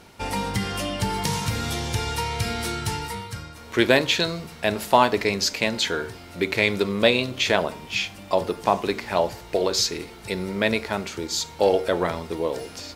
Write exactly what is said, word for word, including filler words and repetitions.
Prevention and fight against cancer became the main challenge of the public health policy in many countries all around the world.